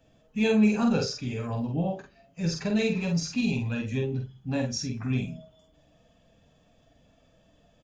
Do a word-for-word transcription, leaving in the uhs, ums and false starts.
The only other skier on the walk is Canadian skiing legend Nancy Greene.